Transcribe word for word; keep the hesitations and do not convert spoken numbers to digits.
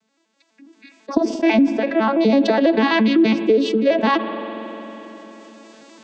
اینستاگرام یه جالب همین مهدی شوره